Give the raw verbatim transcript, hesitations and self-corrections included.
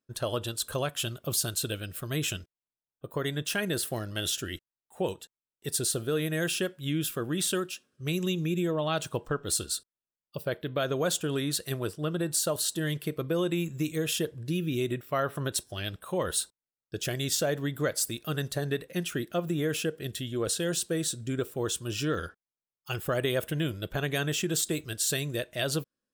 intelligence collection of sensitive information. According to China's foreign ministry, quote, "It's a civilian airship used for research, mainly meteorological purposes. Affected by the westerlies and with limited self-steering capability, the airship deviated far from its planned course. The Chinese side regrets the unintended entry of the airship into U S airspace due to force majeure." On Friday afternoon, the Pentagon issued a statement saying that as of